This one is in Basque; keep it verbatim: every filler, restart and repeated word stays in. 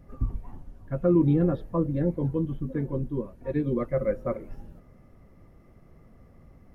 Katalunian aspaldian konpondu zuten kontua, eredu bakarra ezarriz.